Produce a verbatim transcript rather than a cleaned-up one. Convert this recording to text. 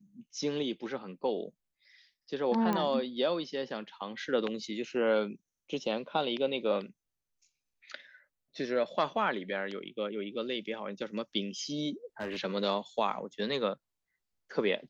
精力不是很够。就是我看到也有一些想尝试的东西，就是之前看了一个那个，就是画画里边有一个有一个类别，好像叫什么丙烯还是什么的画，我觉得那个特别